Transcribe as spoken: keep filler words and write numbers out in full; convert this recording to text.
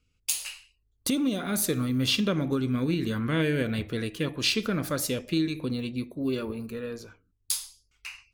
Timu ya Arsenal imeshinda magoli mawili ambayo yanaipelekea kushika nafasi ya pili kwenye ligi kuu ya Uingereza.